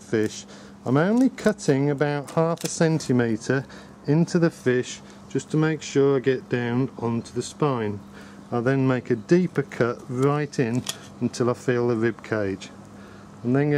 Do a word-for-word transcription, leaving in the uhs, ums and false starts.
fish. I'm only cutting about half a centimetre into the fish just to make sure I get down onto the spine. I'll then make a deeper cut right in until I feel the rib cage, and then